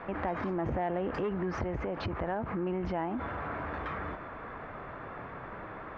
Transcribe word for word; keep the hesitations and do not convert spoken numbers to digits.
ताकि मसाले एक दूसरे से अच्छी तरह मिल जाएं।